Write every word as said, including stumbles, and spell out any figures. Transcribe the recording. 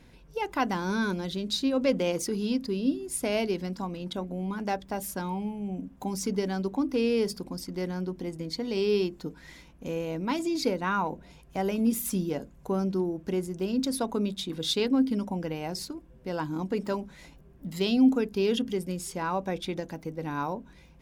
E a cada ano a gente obedece o rito e insere eventualmente alguma adaptação considerando o contexto, considerando o presidente eleito. É, mas, em geral, ela inicia quando o presidente e a sua comitiva chegam aqui no Congresso, pela rampa. Então, vem um cortejo presidencial a partir da catedral.